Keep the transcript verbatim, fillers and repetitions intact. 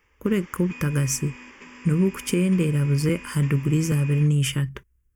kureebeka obutagasi nibukukyendera buze aha digurizi abiri n'ishatu.